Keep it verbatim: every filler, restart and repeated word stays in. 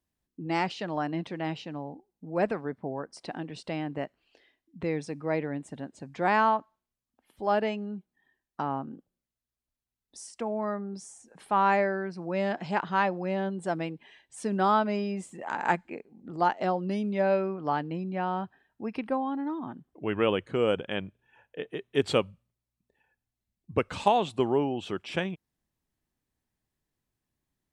national and international weather reports to understand that there's a greater incidence of drought, flooding, um, storms, fires, wind, high winds, I mean, tsunamis, I, I, El Nino, La Nina. We could go on and on. We really could. And it, it's a, because the rules are changing,